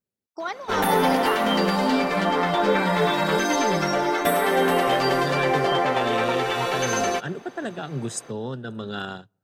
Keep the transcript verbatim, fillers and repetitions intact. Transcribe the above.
Kung ano nga ba talaga ang need ng mga Ayan, huwag na nating patagalin ang tanong mo. Ano ba talaga ang gusto ng mga